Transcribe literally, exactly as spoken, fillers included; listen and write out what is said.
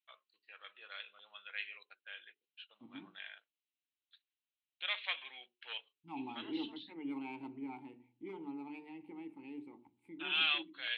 ah, tu ti arrabbierai, ma io manderei via Locatelli, perché secondo uh-huh. me non è... Però fa gruppo. No, ma, ma io so perché se... mi dovrei arrabbiare? Io non l'avrei neanche mai preso. Figurati ah, ok.